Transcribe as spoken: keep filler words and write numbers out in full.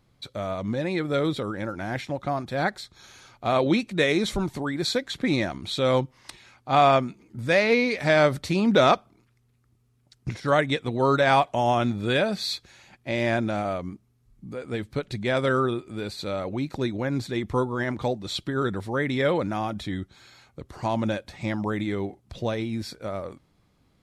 Uh, many of those are international contacts. Uh, weekdays from three to six p.m. So um, they have teamed up to try to get the word out on this, and um, they've put together this uh, weekly Wednesday program called The Spirit of Radio, a nod to the prominent ham radio plays uh,